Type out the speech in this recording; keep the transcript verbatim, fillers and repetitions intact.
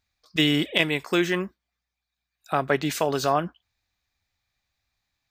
The ambient occlusion uh, by default is on.